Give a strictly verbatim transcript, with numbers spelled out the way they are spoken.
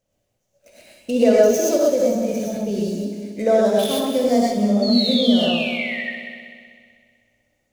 Il a aussi représenté son pays lors d'un championnat du monde junior.